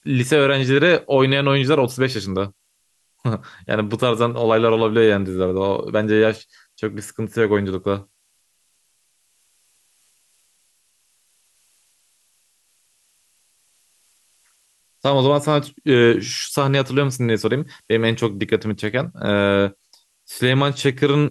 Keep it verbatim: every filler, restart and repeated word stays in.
lise öğrencileri oynayan oyuncular otuz beş yaşında. Yani bu tarzdan olaylar olabiliyor yani dizilerde. O, bence yaş çok bir sıkıntı yok oyunculukta. Tamam, o zaman sana e, şu sahneyi hatırlıyor musun diye sorayım. Benim en çok dikkatimi çeken. E, Süleyman Çakır'ın